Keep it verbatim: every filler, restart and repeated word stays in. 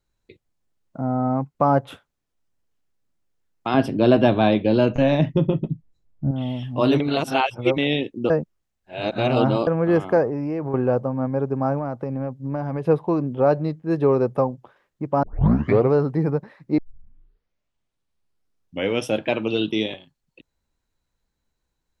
आ, पाँच। पांच गलत है भाई, गलत है। हम्म, मुझे ओलिम्पस लगा रास्की मतलब। ने दो, अगर हो दो हाँ, फिर मुझे इसका हाँ। ये भूल जाता हूँ मैं, मेरे दिमाग में आता ही नहीं। मैं मैं हमेशा उसको राजनीति से जोड़ देता हूँ कि पाँच और बदलती है तो ये। भाई वो सरकार बदलती है।